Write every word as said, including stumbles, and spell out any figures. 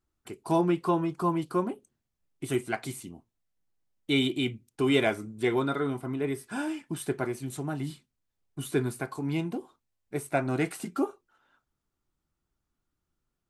que come y come y come y come y soy flaquísimo. Y, y tuvieras, llegó a una reunión familiar y es, ay, usted parece un somalí. ¿Usted no está comiendo? ¿Está anoréxico?